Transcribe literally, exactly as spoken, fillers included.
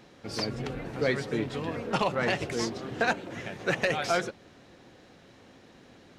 Great speech. Oh, Great thanks. speech. Thanks.